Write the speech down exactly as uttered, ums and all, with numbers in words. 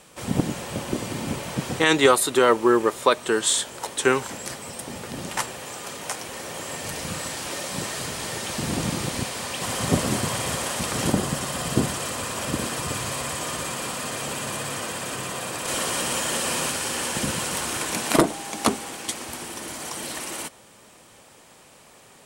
And you also do have rear reflectors too.